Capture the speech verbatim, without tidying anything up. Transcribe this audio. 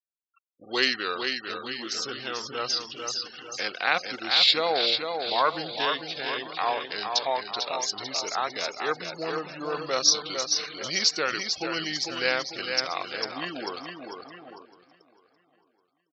waiter, waiter, and we would send him messages. And after the show, Marvin Gaye came out and talked to us, and he said, I got every one of your messages. And he started pulling these napkins out, and we were